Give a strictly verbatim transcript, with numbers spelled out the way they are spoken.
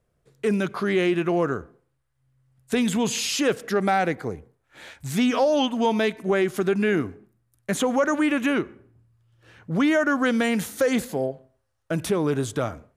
in the created order. Things will shift dramatically. The old will make way for the new. And so what are we to do? We are to remain faithful until it is done.